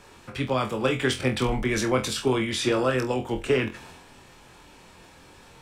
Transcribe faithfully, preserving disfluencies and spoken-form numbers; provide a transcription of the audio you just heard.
People have the Lakers pinned to them because he went to school at U C L A, a local kid.